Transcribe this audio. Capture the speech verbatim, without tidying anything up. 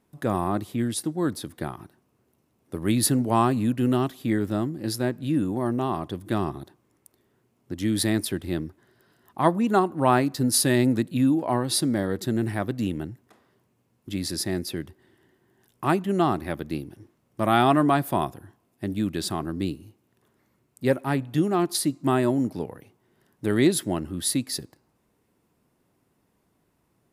God hears the words of God. The reason why you do not hear them is that you are not of God." The Jews answered him, "Are we not right in saying that you are a Samaritan and have a demon?" Jesus answered, "I do not have a demon, but I honor my Father, and you dishonor me. Yet I do not seek my own glory. There is one who seeks it.